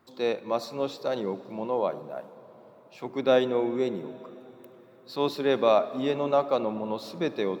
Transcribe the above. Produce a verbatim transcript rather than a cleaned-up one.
そしてマスの下に置く者はいない。食台の上に置く。そうすれば家の中のものすべてを